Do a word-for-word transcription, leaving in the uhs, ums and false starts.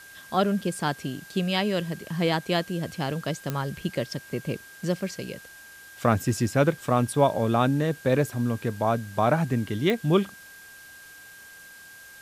और उनके साथी कीमियाई और हयातियाती हथियारों का इस्तेमाल भी कर सकते थे। जफर सैयद। फ्रांसीसी सदर फ्रांसवा ओलांद ने पेरिस हमलों के बाद बारह दिन के लिए मुल्क